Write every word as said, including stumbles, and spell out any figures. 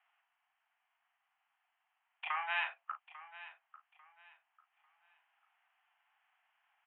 Şimdi, şimdi, şimdi, şimdi.